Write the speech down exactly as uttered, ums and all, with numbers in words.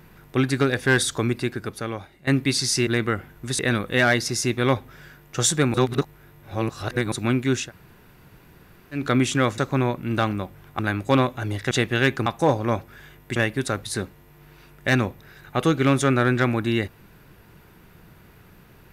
Political Affairs Committee ka kapsalo N P C C Labor Vice Eno A I C C pelo Joseph mo hol khate ko mongyusha and Commissioner of Takono Ndangno amlam kono ameke chepere kamako holo pichai kyu chapisu eno ato gilonso Narendra Modi ye